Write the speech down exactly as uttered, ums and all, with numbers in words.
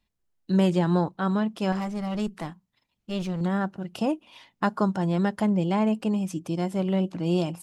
Me llamó, amor, ¿qué vas a hacer ahorita? Y yo, nada, ¿por qué? Acompáñame a Candelaria que necesito ir a hacerlo del predial.